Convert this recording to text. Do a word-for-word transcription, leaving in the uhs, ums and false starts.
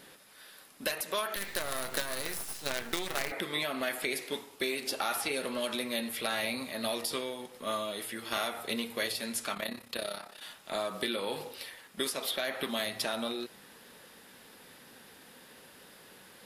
That's about it, uh, guys. Uh, do write to me on my Facebook page, R C Aeromodeling and Flying, and also uh, if you have any questions, comment uh, uh, below. Do subscribe to my channel.